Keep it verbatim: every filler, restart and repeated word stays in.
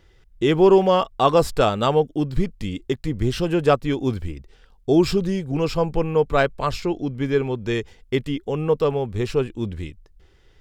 Abroma Augusta নামক উদ্ভিদটি একটি ভেষজ জাতীয় উদ্ভিদ। ঔষধি গুণসম্পন্ন প্রায় পাঁচশো উদ্ভিদের মধ্যে এটি অন্যতম ভেষজ উদ্ভিদ